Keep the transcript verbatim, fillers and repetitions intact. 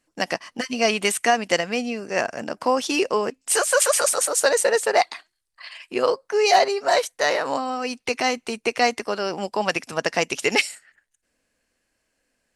なんか、何がいいですかみたいなメニューが、あの、コーヒーを、そうそうそうそうそう、それそれそれ。よくやりましたよ。もう、行って帰って、行って帰って、この向こうまで行くとまた帰ってきてね。